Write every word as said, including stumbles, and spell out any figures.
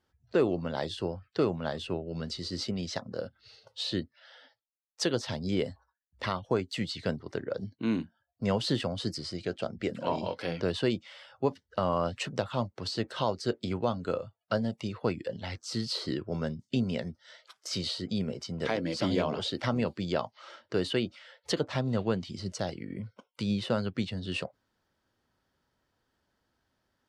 对我们来说，对我们来说，我们其实心里想的是，这个产业它会聚集更多的人。嗯，牛市熊市只是一个转变而已。哦、OK， 对，所以我呃 Trip 点 com 不是靠这一万个 N F T 会员来支持我们一年几十亿美金的商业模式，它没有必要。对，所以这个 timing 的问题是在于，第一，虽然说币圈是熊。